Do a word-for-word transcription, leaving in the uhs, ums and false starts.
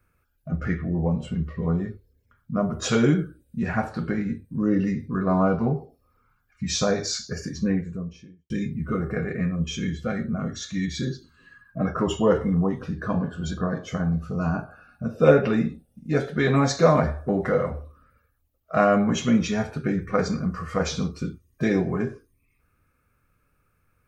and people will want to employ you. Number two, you have to be really reliable. If you say it's, if it's needed on Tuesday, you've got to get it in on Tuesday, no excuses. And of course, working in weekly comics was a great training for that. And thirdly, you have to be a nice guy or girl, um, which means you have to be pleasant and professional to deal with.